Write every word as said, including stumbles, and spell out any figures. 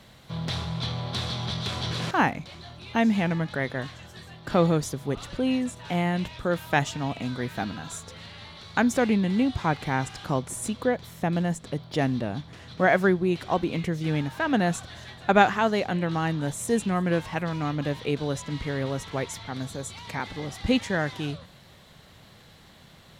Hi, I'm Hannah McGregor, co-host of Witch Please and professional angry feminist. I'm starting a new podcast called Secret Feminist Agenda, where every week I'll be interviewing a feminist about how they undermine the cis-normative, heteronormative, ableist, imperialist, white supremacist, capitalist patriarchy